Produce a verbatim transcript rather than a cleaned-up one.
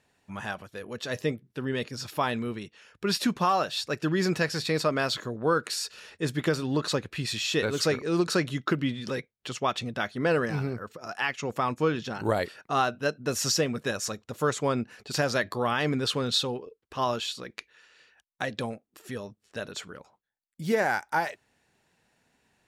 I have with it, which I think the remake is a fine movie, but it's too polished. Like the reason Texas Chainsaw Massacre works is because it looks like a piece of shit. That's it looks true. like it looks like you could be like just watching a documentary on mm-hmm. it or uh, actual found footage on it. Right. Uh, that that's the same with this. Like the first one just has that grime, and this one is so polished. Like I don't feel that it's real. Yeah, I.